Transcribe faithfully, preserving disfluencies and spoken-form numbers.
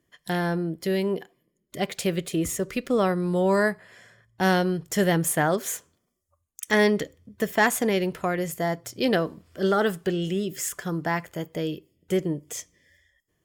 um, doing activities. So people are more um, to themselves. And the fascinating part is that, you know, a lot of beliefs come back that they didn't